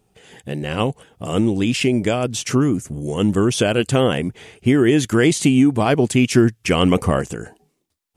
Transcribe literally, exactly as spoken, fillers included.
And now, unleashing God's truth one verse at a time, here is Grace to You Bible teacher John MacArthur.